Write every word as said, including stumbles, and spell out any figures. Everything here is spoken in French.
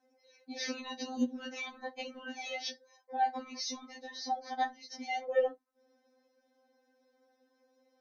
Il y a une autoroute moderne et pour Liège pour la connexion des deux centres industriels.